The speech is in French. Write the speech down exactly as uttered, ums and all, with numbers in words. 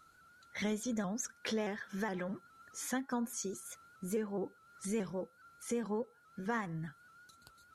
Résidence Claire Vallon, cinquante-six, zéro zéro zéro Vannes